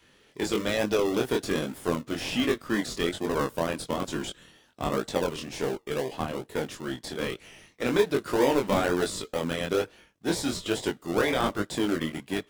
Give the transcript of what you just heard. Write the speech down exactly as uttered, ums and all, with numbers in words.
is Amanda Lifferton from Pashita Creek Steaks, one of our fine sponsors on our television show in Ohio Country Today. And amid the coronavirus, Amanda, this is just a great opportunity to get